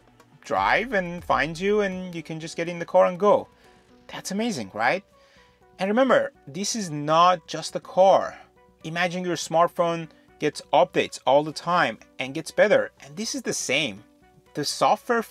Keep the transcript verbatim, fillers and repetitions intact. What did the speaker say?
drive and find you, and you can just get in the car and go. That's amazing, right? And remember, this is not just a car. Imagine your smartphone gets updates all the time and gets better, and this is the same. The software